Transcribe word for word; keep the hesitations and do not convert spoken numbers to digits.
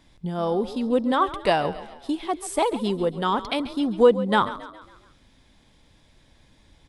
No, he would not go. He had said he would not, and he would not.